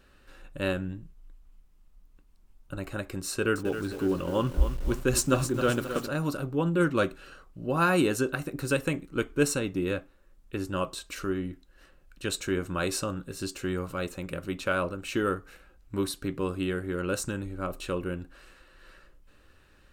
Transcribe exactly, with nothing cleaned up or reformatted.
Um, and I kind of considered, considered what was going on, on with this knocking down of cups. I was, I wondered, like, why is it? I think because I think, look, this idea is not true, just true of my son. This is true of, I think, every child. I'm sure most people here who are listening who have children